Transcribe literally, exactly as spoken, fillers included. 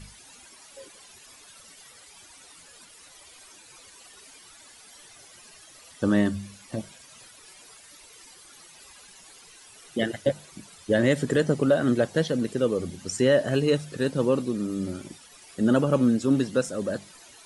تمام. يعني يعني هي فكرتها كلها، انا ما لعبتهاش قبل كده برضو، بس هي هل هي فكرتها برضو ان ان انا بهرب من زومبيز بس او بقى